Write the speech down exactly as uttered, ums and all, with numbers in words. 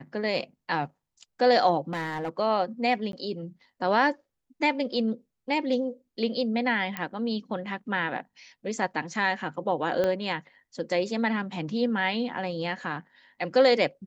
ก็เลยอ่าก็เลยออกมาแล้วก็แนบลิงก์อินแต่ว่าแนบลิงก์อินแนบลิงก์ลิงก์อินไม่นานค่ะก็มีคนทักมาแบบบริษัทต่างชาติค่ะเขาบอกว่าเออเนี่ยสนใจที่จะมาทำแผนที่ไหมอะไรอย่างเงี้ยค่ะแอมก็เลยแบบ